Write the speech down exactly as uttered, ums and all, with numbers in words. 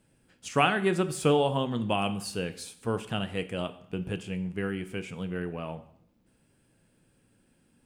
Strider gives up a solo homer in the bottom of the sixth. First kind of hiccup. Been pitching very efficiently, very well.